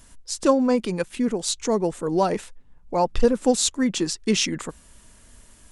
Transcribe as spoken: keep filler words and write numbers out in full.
still making a futile struggle for life, while pitiful screeches issued from